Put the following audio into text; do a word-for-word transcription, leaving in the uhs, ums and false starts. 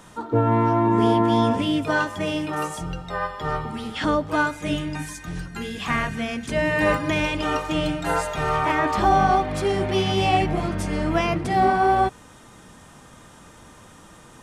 We believe all things, we hope all things, we have endured many things, and hope to be able to endure.